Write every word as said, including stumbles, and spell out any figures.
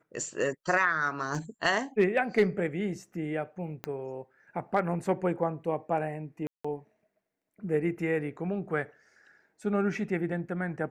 s- eh, trama, eh? Sì, anche imprevisti, appunto, appa- non so poi quanto apparenti o veritieri, comunque sono riusciti evidentemente a